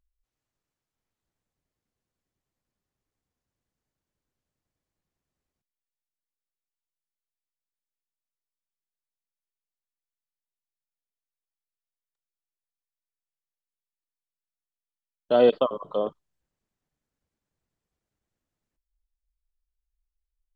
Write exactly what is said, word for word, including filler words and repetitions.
ايوه فاهمك اه.